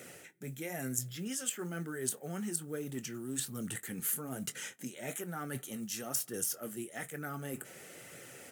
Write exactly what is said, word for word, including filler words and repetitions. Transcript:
begins, Jesus, remember, is on his way to Jerusalem to confront the economic injustice of the economic